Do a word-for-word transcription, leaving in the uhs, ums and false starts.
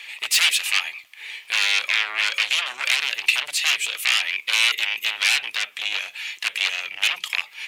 en tabserfaring. Øh, og, og lige nu er der en kæmpe tabserfaring af en, en verden, der bliver, der bliver mindre.